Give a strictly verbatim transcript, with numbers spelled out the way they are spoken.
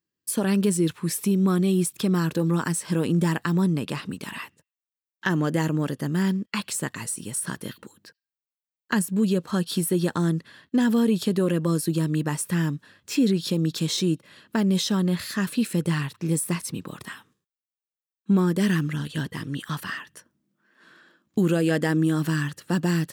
سرنگ زیرپوستی مانعی است که مردم را از هروئین در امان نگه می‌دارد. اما در مورد من عکس قضیه صادق بود. از بوی پاکیزه آن، نواری که دور بازویم می‌بستم، تیری که می‌کشید و نشان خفیف درد لذت می‌بردم. مادرم را یادم می‌آورد. او را یادم می‌آورد و بعد